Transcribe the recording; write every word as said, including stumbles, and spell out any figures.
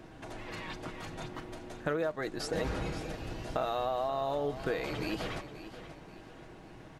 How do we operate this thing? Oh, baby.